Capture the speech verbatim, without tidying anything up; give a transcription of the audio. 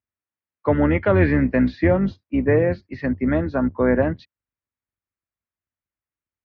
Comunica les intencions, idees i sentiments amb coherència.